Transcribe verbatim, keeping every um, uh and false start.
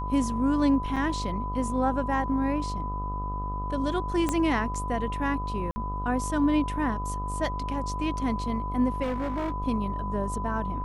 His ruling passion is love of admiration. The little pleasing acts that attract you are so many traps set to catch the attention and the favorable opinion of those about him.